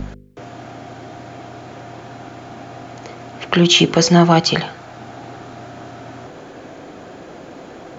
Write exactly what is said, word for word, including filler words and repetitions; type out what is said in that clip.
включи познаватель.